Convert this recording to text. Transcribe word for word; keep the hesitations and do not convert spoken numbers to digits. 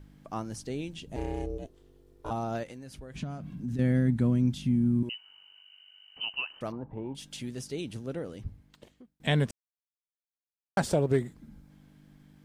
on the stage, and uh, in this workshop, they're going to from the page to the stage, literally. And it's that'll be